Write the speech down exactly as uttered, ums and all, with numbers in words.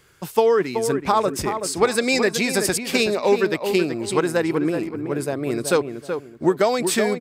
authorities, authorities and politics. And politics. What does it mean what that Jesus is king, king over the kings? What does that even mean? What does that mean? And so we're going to